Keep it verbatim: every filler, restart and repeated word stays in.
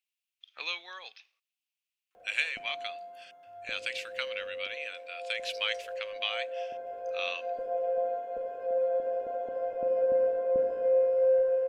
Hello, world. Hey, welcome. Yeah, thanks for coming, everybody, and uh, thanks, Mike, for coming by. Um,